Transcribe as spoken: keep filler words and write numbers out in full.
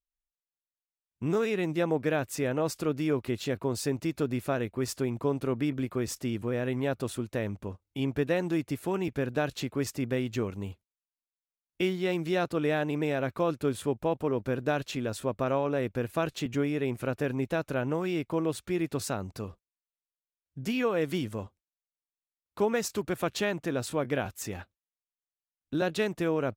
Noi rendiamo grazie a nostro Dio che ci ha consentito di fare questo incontro biblico estivo e ha regnato sul tempo, impedendo i tifoni per darci questi bei giorni. Egli ha inviato le anime e ha raccolto il suo popolo per darci la sua parola e per farci gioire in fraternità tra noi e con lo Spirito Santo. Dio è vivo. Com'è stupefacente la sua grazia! La gente ora,